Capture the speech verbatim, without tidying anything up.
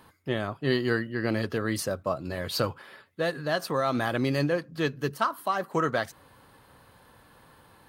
you know, you're you're, you're going to hit the reset button there. So that that's where I'm at. I mean, and the the, the top five quarterbacks